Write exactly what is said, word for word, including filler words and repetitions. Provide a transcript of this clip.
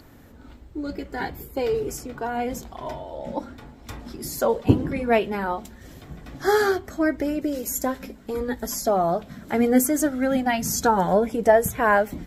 Look at that face, you guys. Oh, he's so angry right now. Ah, poor baby, stuck in a stall. I mean, this is a really nice stall. He does have